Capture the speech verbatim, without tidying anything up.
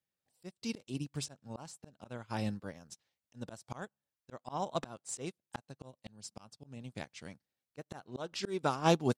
fifty to eighty percent less than other high-end brands. And the best part? They're all about safe, ethical, and responsible manufacturing. Get that luxury vibe with